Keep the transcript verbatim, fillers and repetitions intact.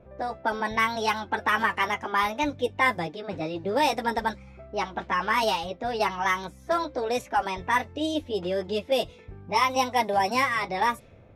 untuk pemenang yang pertama, karena kemarin kan kita bagi menjadi dua ya teman-teman. Yang pertama yaitu yang langsung tulis komentar di video giveaway, dan yang keduanya adalah